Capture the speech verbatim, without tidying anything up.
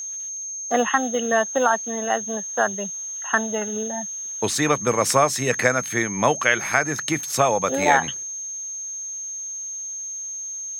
الحمد لله طلعت من الأزمة الصعبة الحمد لله. أصيبت بالرصاص، هي كانت في موقع الحادث، كيف تصاوبت يعني؟